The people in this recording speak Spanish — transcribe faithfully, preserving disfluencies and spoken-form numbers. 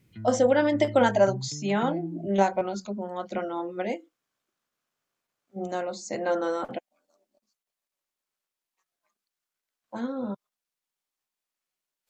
O seguramente con la traducción la conozco con otro nombre. No lo sé, no, no, no. Ah,